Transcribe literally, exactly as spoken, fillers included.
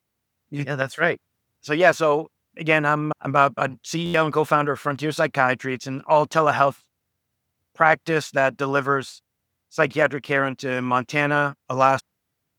Yeah, that's right. So yeah, so again, I'm I'm a, a C E O and co-founder of Frontier Psychiatry. It's an all telehealth practice that delivers psychiatric care into Montana, Alaska,